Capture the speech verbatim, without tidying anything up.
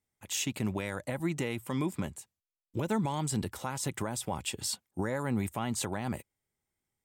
that she can wear every day for movement. Whether mom's into classic dress watches, rare and refined ceramic,